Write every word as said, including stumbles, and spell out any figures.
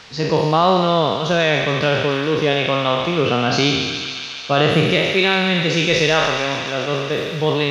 Ese Cosmao no, no se vaya a encontrar con Lucia ni con Nautilus, aún así parece que finalmente sí que será, porque las dos botlane